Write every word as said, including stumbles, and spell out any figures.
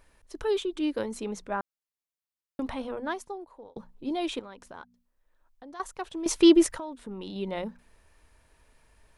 Suppose you do go and see Miss Brown and pay her a nice long call. You know she likes that. And ask after Miss Phoebe's cold from me, you know.